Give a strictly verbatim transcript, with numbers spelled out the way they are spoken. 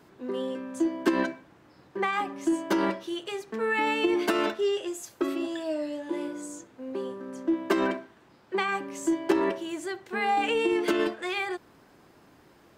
Meet Max, he is brave, he is fearless. Meet Max, he's a brave little